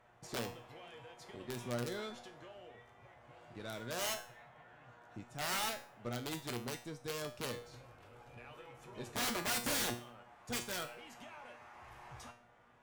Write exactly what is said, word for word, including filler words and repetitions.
So, take this right here. Get out of that. He tied, but I need you to make this damn catch. It's coming right to you. Touchdown.